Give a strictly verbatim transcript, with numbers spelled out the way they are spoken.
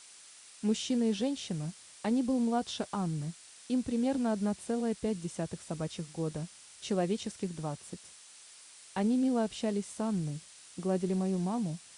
Мужчина и женщина, они был младше Анны, им примерно одна целая пять десятых собачьих года, человеческих двадцать. Они мило общались с Анной, гладили мою маму,